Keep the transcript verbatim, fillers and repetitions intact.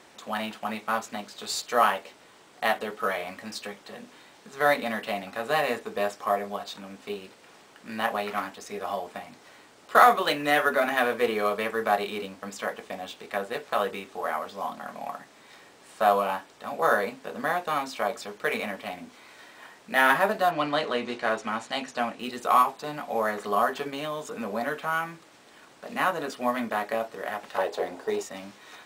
twenty, twenty-five snakes just strike at their prey and constrict it. It's very entertaining because that is the best part of watching them feed. And that way you don't have to see the whole thing. Probably never going to have a video of everybody eating from start to finish because it'll probably be four hours long or more. So uh, don't worry, but the marathon strikes are pretty entertaining. Now I haven't done one lately because my snakes don't eat as often or as large of meals in the wintertime. But now that it's warming back up, their appetites are increasing.